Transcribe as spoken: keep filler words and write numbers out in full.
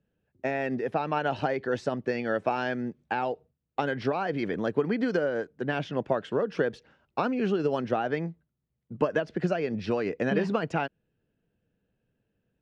And if I'm on a hike or something, or if I'm out on a drive even, like when we do the, the national parks road trips, I'm usually the one driving, but that's because I enjoy it. And that yeah. is my time.